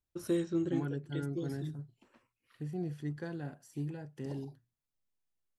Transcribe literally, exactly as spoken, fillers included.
No sé, es un tren que molestaron con eso. ¿Qué significa la sigla T E L?